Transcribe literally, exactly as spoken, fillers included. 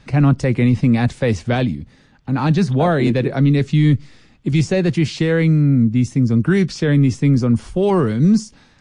cannot take anything at face value. And I just worry Absolutely. that, I mean, if you if you say that you're sharing these things on groups, sharing these things on forums,